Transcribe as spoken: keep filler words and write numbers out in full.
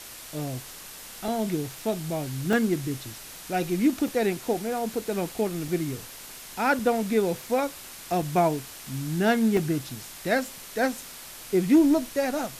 Uh, I don't give a fuck about none of your bitches. Like, if you put that in court, man, I don't put that on court in the video. I don't give a fuck about none of your bitches. That's, that's, if you look that up,